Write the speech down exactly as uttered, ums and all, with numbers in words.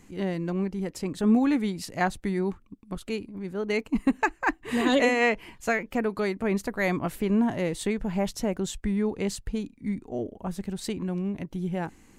øh, nogle af de her ting, som muligvis er spøge. Måske, vi ved det ikke. øh, så kan du gå ind på Instagram og finde, øh, søge på hashtagget spøge, S P Y O, og så kan du se nogle af de her